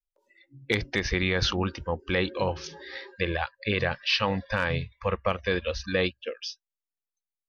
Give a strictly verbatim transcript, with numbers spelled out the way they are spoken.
Este sería su último playoff de la era Shaun Tai por parte de los Lakers.